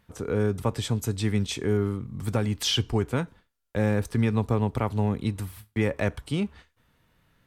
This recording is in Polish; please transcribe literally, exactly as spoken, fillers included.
dwa tysiące dziewiąty wydali trzy płyty, w tym jedną pełnoprawną i dwie epki.